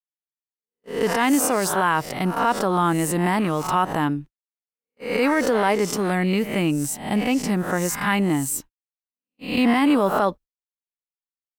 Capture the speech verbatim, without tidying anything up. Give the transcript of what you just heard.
The dinosaurs laughed and clapped along as Emmanuel taught them. They were delighted to learn new things and thanked him for his kindness. Emmanuel felt